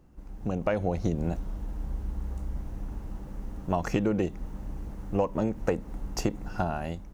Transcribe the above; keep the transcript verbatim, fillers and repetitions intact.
เหมือนไปหัวหินนะหมอคิดดูดิรถมันติดชิบหาย